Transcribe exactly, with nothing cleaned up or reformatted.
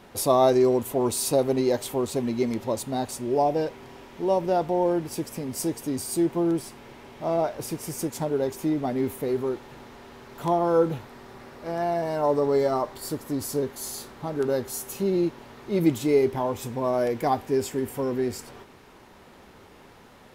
S I, the old four seventy, X four seventy Gaming Plus Max, love it. Love that board. sixteen sixty Supers, uh, sixty-six hundred X T, my new favorite card. And all the way up, sixty-six hundred X T, E V G A power supply. Got this refurbished.